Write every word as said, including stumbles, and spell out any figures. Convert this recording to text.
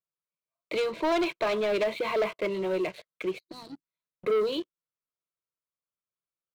Triunfó en España gracias a las telenovelas "Cristal", "Rubí",